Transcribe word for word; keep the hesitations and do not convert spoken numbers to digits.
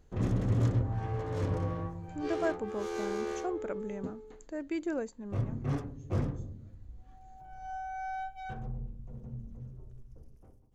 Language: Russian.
Ну давай поболтаем. В чем проблема? Ты обиделась на меня?